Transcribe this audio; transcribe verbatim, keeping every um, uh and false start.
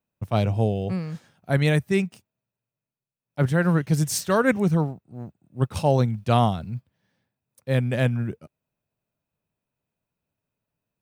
whole. Mm. I mean, I think I'm trying to remember because it started with her r- recalling Don, and and